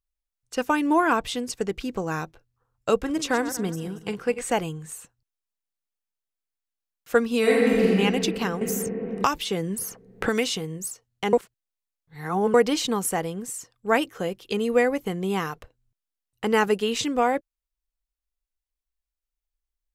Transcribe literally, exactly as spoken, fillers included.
To find more options for the People app, open the Charms menu and click Settings. From here, you can manage accounts, options, permissions, and for additional settings, right-click anywhere within the app. A navigation bar